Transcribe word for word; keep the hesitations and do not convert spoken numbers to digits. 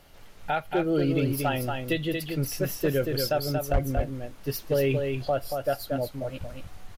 After, After the leading, leading sign, sign digits, digits consisted, consisted of a seven segment display, display plus, plus decimal, decimal point. point.